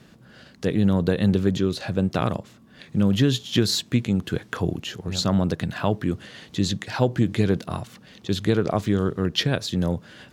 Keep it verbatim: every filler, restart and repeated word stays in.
that, you know, that individuals haven't thought of. You know, just, just speaking to a coach or yeah. someone that can help you, just help you get it off. Just get it off your, your chest, you know.